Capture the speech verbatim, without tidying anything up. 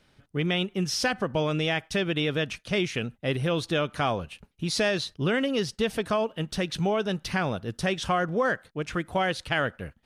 remain inseparable in the activity of education at Hillsdale College. He says, learning is difficult and takes more than talent. It takes hard work, which requires character.